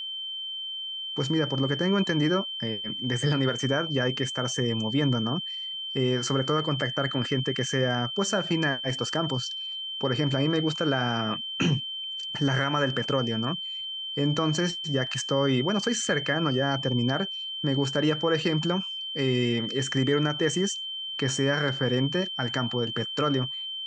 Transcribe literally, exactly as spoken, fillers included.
Pues mira, por lo que tengo entendido, eh, desde la universidad ya hay que estarse moviendo, ¿no? Eh, sobre todo contactar con gente que sea, pues, afina a estos campos. Por ejemplo, a mí me gusta la, la rama del petróleo, ¿no? Entonces, ya que estoy, bueno, estoy cercano ya a terminar, me gustaría, por ejemplo, eh, escribir una tesis que sea referente al campo del petróleo.